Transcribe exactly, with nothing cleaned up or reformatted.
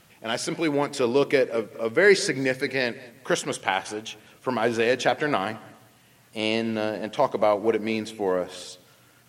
And I simply want to look at a, a very significant Christmas passage from Isaiah chapter nine and, uh, and talk about what it means for us